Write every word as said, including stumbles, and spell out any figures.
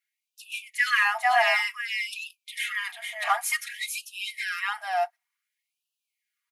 就是将来将来会就是就是长期囤积什么样的